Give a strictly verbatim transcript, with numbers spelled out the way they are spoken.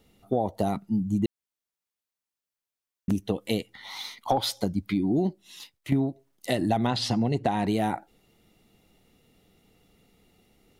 quota di debito è, costa di più, più eh, la massa monetaria